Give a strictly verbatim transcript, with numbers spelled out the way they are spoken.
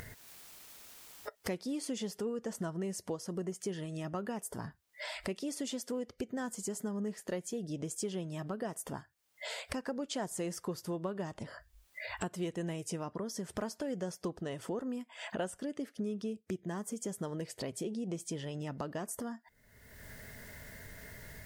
Какие существуют основные способы достижения богатства? Какие существуют пятнадцать основных стратегий достижения богатства? Как обучаться искусству богатых? Ответы на эти вопросы в простой и доступной форме раскрыты в книге «пятнадцать основных стратегий достижения богатства»